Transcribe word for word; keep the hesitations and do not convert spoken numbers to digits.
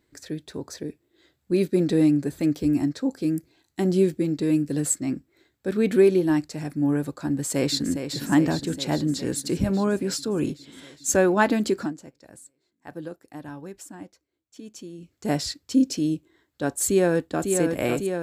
through talk through. We've been doing the thinking and talking, and you've been doing the listening. But we'd really like to have more of a conversation, conversation to find out your challenges, to hear more of your story. So why don't you contact us? Have a look at our website, t t dash t t dot co dot z a.